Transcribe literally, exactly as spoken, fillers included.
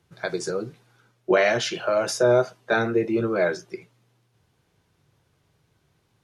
episode, where she herself attended university.